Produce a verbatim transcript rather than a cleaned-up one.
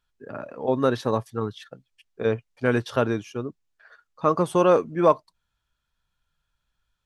Ya, onlar inşallah finale çıkar. E, finale çıkar diye düşünüyordum. Kanka sonra bir baktık